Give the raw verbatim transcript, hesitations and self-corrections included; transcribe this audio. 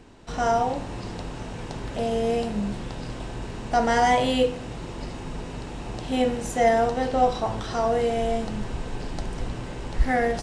เขาเองต่อมาอะไรอีก himself เป็นตัวของเขาเอง her